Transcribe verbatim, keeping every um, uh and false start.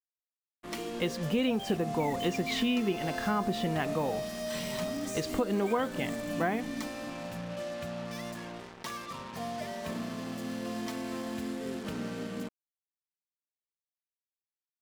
It's getting to the goal. It's achieving and accomplishing that goal. It's putting the work in, right?